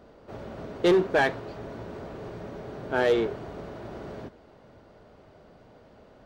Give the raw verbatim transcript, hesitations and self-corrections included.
In fact, I